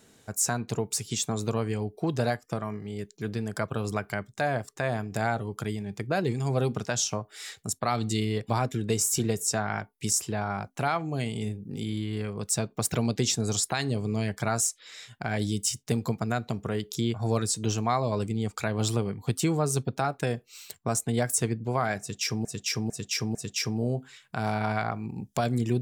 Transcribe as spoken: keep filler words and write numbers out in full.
Центру психічного здоров'я УКУ, директором і людиною, яка привезла КПТ, ФТ, МДР в Україну і так далі. Він говорив про те, що насправді багато людей зціляться після травми, і, і оце посттравматичне зростання, воно якраз є тим компонентом, про який говориться дуже мало, але він є вкрай важливим. Хотів вас запитати, власне, як це відбувається, чому це, чому це, чому це, чому е, певні люди